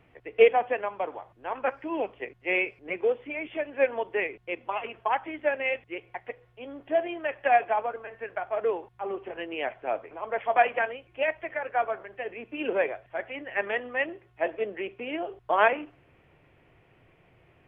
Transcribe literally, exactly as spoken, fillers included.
এটা হচ্ছে number one. Number two হচ্ছে যে নেগোসিয়েশনস এর মধ্যে এই বাই পার্টিজানের যে একটা ইন্টারিম একটা গভর্নমেন্টের ব্যাপারেও আলোচনা নিয়ে আসতে হবে। আমরা সবাই জানি কেয়ারটেকার গভর্নমেন্টটা রিপিল হয়ে গেছে। Thirteen amendment has been repeal by